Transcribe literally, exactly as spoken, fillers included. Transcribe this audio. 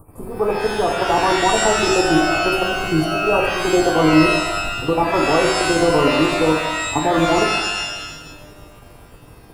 ঠিকই বলেছেন যে অর্থাৎ আমার মনে হয় যে হিস্ট্রি অর্থ এটা বলেনি এবং আপনার বয়স এটা বলেনি। তো আমার মনে